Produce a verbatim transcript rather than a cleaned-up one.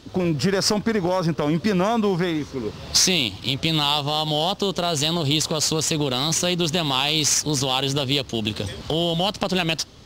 Com direção perigosa, então, empinando o veículo? Sim, empinava a moto, trazendo risco à sua segurança e dos demais usuários da via pública. O motopatrulhamento